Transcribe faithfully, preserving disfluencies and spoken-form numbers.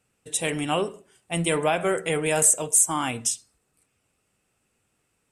the terminal and the arrival areas outside.